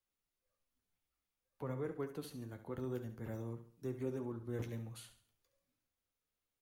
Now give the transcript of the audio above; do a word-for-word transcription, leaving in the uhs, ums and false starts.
Por haber vuelto sin el acuerdo del emperador, debió devolver Lemos.